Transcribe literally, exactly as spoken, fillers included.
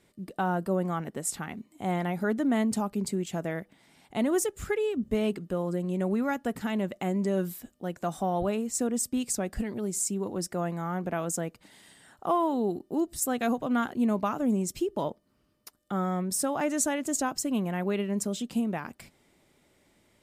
uh, going on at this time. And I heard the men talking to each other. And it was a pretty big building. You know, we were at the kind of end of like the hallway, so to speak. So I couldn't really see what was going on. But I was like, oh, oops, like I hope I'm not, you know, bothering these people. Um, so I decided to stop singing and I waited until she came back.